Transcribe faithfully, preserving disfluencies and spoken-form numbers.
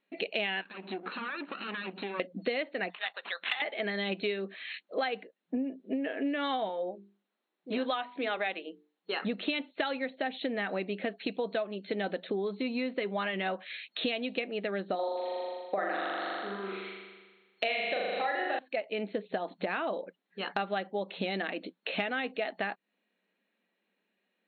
and I do cards, and I do this, and I connect with your pet, and then I do, like, n- n- no, yeah. you lost me already. Yeah. You can't sell your session that way because people don't need to know the tools you use. They want to know, can you get me the result or not? Mm. And so part of us get into self-doubt yeah. of like, well, can I, can I get that